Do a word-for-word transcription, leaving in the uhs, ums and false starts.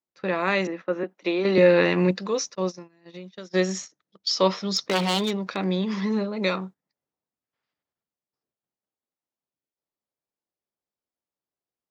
Naturais e fazer trilha é muito gostoso, né, a gente às vezes sofre uns perrengue no caminho, mas é legal.